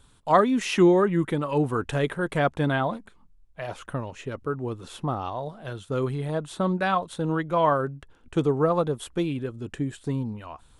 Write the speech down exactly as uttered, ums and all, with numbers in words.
"Are you sure you can overtake her, Captain Alick?" asked Colonel Shepard with a smile, as though he had some doubts in regard to the relative speed of the two steam yachts.